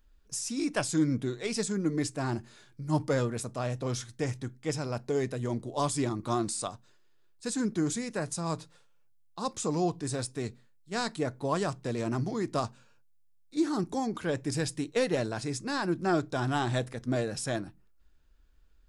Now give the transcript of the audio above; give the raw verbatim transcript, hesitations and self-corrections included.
siitä syntyy, ei se synny mistään nopeudesta tai että olisi tehty kesällä töitä jonkun asian kanssa. Se syntyy siitä, että sä oot absoluuttisesti jääkiekkoajattelijana muita ihan konkreettisesti edellä. Siis nää nyt näyttää nämä hetket meille sen.